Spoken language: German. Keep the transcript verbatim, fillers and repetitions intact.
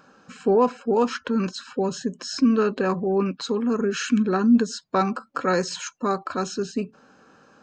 Vorvorstandsvorsitzender der Hohenzollernischen Landesbank Kreissparkasse Sieg.